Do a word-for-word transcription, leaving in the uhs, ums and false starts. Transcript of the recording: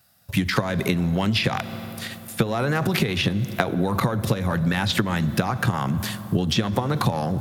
your tribe in one shot. Fill out an application at work hard play hard mastermind dot com. We'll jump on a call.